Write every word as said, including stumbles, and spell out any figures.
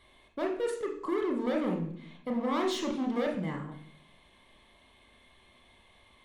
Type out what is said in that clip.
What was the good of living, and why should he live now?